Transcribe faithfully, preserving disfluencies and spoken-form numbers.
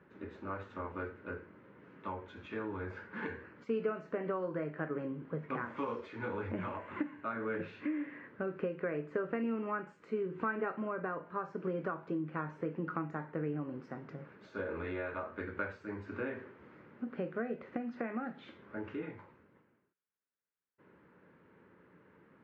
It's nice to have a, a dog to chill with. So you don't spend all day cuddling with cats? Unfortunately not. I wish. Okay, great. So if anyone wants to find out more about possibly adopting cats, they can contact the Rehoming Centre. Certainly, yeah, that'd be the best thing to do. Okay, great. Thanks very much. Thank you.